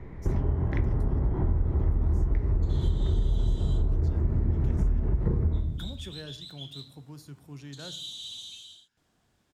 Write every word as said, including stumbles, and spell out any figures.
Comment tu réagis quand on te propose ce projet-là ?